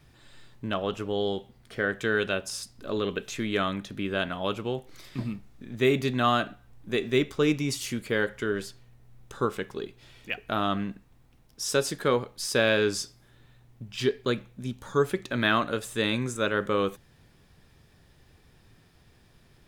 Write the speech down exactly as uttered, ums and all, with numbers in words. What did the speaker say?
knowledgeable character that's a little bit too young to be that knowledgeable. Mm-hmm. They did not. They they played these two characters perfectly. Yeah. Um, Setsuko says, ju- like the perfect amount of things that are both